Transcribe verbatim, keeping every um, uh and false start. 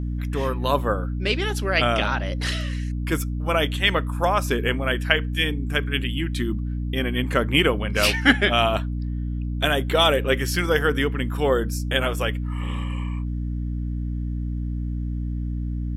backdoor lover. Maybe that's where I uh, got it. Because when I came across it and when I typed in typed it into YouTube in an incognito window, uh, and I got it, like as soon as I heard the opening chords, and I was like,